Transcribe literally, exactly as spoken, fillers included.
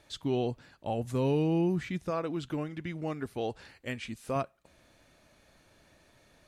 school, although she thought it was going to be wonderful, and she thought